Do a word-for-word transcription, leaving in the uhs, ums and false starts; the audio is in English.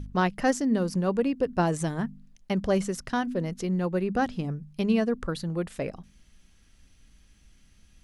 My cousin knows nobody but Bazin and places confidence in nobody but him. Any other person would fail.